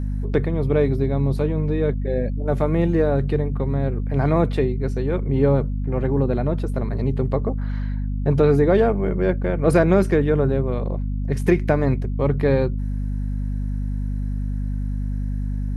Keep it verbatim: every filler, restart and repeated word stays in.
pequeños breaks, digamos. Hay un día que en la familia quieren comer en la noche y qué sé yo, y yo lo regulo de la noche hasta la mañanita un poco. Entonces digo, ya voy, voy a caer. O sea, no es que yo lo llevo estrictamente, porque